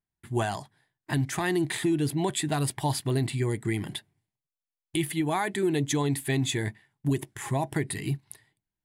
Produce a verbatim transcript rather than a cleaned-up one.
well, and try and include as much of that as possible into your agreement. If you are doing a joint venture with property,